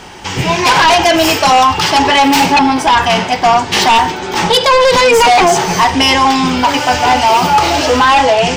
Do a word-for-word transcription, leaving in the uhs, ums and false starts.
Nakain kami nito. Siyempre, may naghamon sa akin. Ito, siya. Itong little na to. At merong nakipag, ano, sumali.